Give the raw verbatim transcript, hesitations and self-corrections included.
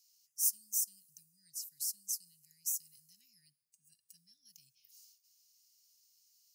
soon, soon, the words for soon, soon, and very soon, and then I heard the, the melody.